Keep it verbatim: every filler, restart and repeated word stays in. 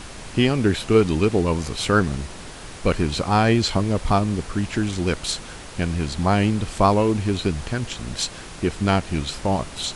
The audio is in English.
He understood little of the sermon, but his eyes hung upon the preacher's lips, and his mind followed his intentions, if not his thoughts.